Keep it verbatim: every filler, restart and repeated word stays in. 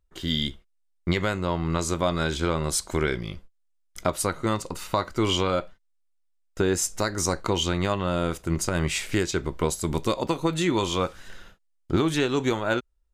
nie będą nazywane zielonoskórymi. Abstrahując od faktu, że to jest tak zakorzenione w tym całym świecie po prostu, bo to o to chodziło, że ludzie lubią elfy,